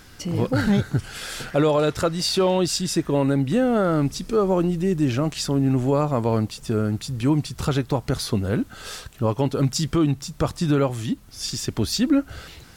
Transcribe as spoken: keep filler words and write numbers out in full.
C'est ouais. Oui. Alors la tradition ici, c'est qu'on aime bien un petit peu avoir une idée des gens qui sont venus nous voir, avoir une petite, une petite bio, une petite trajectoire personnelle, qui nous racontent un petit peu une petite partie de leur vie, si c'est possible.